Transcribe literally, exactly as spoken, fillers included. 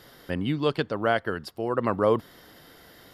And you look at the records, Fordham, a road